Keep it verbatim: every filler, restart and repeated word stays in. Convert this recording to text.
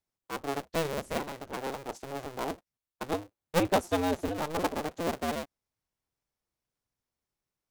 ആ product use ചെയ്യാനായിട്ട് ധാരാളം കസ്റ്റമേഴ്സ് ഉണ്ടാവും. അപ്പം ഈ കസ്റ്റമേഴ്സിന് നമ്മുടെ പ്രൊഡക്റ്റ് കൊടുത്താൽ